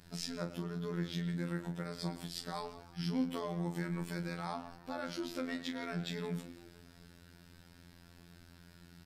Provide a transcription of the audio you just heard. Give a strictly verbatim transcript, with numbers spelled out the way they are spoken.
assinatura do regime de recuperação fiscal junto ao governo federal para justamente garantir um